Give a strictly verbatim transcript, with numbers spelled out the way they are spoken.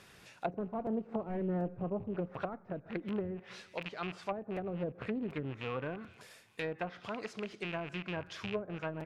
Als mein Vater mich vor ein paar Wochen gefragt hat per E-Mail, ob ich am zweiten Januar hier predigen würde, äh, da sprang es mich in der Signatur in seiner